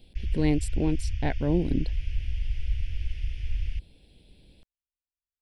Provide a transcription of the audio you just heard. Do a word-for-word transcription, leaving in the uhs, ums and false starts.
He glanced once at Roland.